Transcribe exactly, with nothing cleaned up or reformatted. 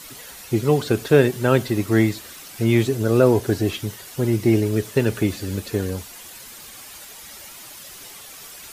You can also turn it ninety degrees and use it in the lower position when you're dealing with thinner pieces of material.